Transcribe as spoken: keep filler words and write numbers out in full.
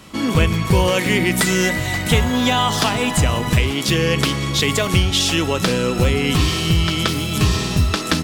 问过日子，天涯海角陪着你，谁叫你是我的唯一。